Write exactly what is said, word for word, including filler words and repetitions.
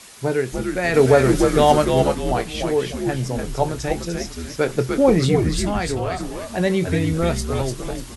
Whether it's a bed or whether it's a garment, I'm not quite sure. It depends on the commentators. But the point is you can decide all that, and then you can immerse the whole thing.